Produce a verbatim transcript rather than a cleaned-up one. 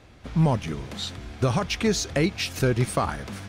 Modules: the Hotchkiss H thirty-five,